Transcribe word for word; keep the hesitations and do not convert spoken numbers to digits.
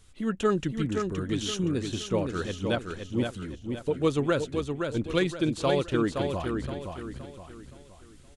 He returned to he Petersburg returned to as soon as his daughter had left with you, but was arrested and placed in solitary confinement.